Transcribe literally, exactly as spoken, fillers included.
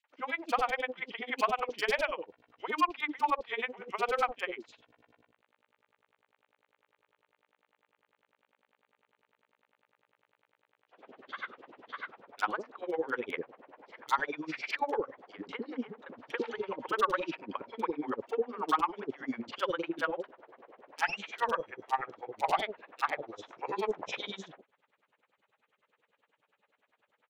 Doing time in Bikini Bottom jail. We will keep you updated with further updates. Now let's go over it again. Are you sure you didn't hit the building obliteration button when you were fooling around with your utility belt? I'm sure of it, Barnacle Boy. I was full of cheese.